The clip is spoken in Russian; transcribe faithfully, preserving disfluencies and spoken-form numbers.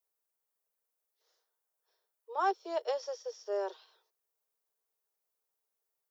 мафия ссср